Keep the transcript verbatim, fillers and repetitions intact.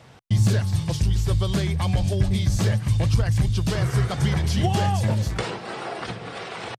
On streets of L A, I'm a whole E set. On tracks with your ass, I be the G-Rex.